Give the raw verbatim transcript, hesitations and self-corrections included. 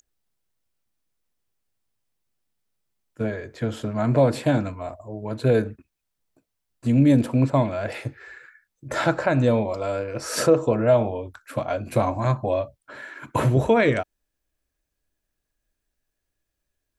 对，就是蛮抱歉的吧，我这迎面冲上来，他看见我了，嘶吼着让我转转换活，我不会呀、